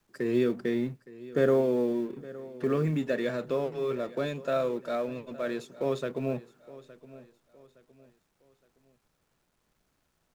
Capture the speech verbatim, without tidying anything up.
Ok, ok. Pero tú los invitarías a todos, la cuenta, o cada uno pagaría su cosa, como...